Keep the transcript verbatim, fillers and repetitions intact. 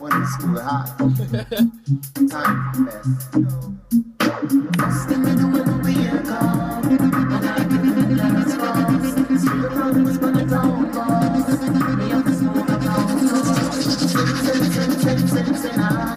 When it's school hot, time for mess. First in the middle we are gone, and I give the last falls. See the problems, but I don't fall. Me up the smoke, I don't fall.